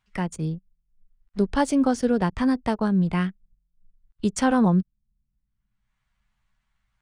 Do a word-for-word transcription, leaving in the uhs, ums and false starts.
까지 높아진 것으로 나타났다고 합니다. 이처럼 엄